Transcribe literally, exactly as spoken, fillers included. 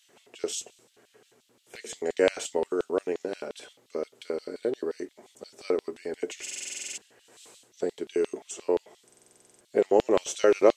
just fixing a gas motor and running that. But uh, at any rate, I thought it would be an interesting thing to do. So in a moment I'll start it up